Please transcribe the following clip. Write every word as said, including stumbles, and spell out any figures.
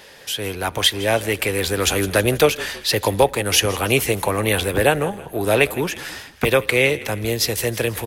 La posibilidad de que desde los ayuntamientos se convoquen o se organicen colonias de verano, udalekus, pero que también se centren